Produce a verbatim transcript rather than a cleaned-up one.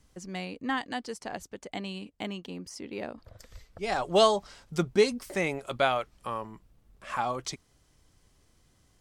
resume, not not just to us, but to any any game studio. Yeah, well, the big thing about um, how to